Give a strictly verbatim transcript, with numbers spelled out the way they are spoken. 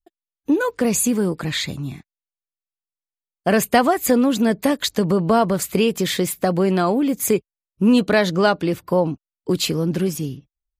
но красивое украшение. Расставаться нужно так, чтобы баба, встретившись с тобой на улице, не прожгла плевком, учил он друзей.